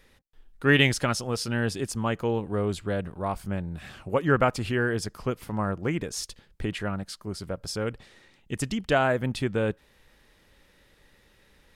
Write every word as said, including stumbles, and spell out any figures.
Greetings, constant listeners. It's Michael Rose Red Rothman. What you're about to hear is a clip from our latest Patreon exclusive episode. It's a deep dive into the